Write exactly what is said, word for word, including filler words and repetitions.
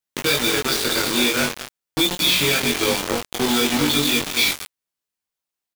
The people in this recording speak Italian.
riprendere questa carriera quindici anni dopo con l'aiuto di amici.